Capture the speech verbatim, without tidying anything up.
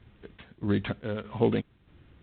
ret- uh, holding